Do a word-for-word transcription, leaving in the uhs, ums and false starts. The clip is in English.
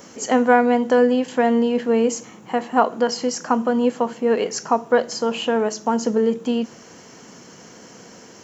Its environmentally friendly ways have helped the Swiss company fulfill its corporate social responsibility.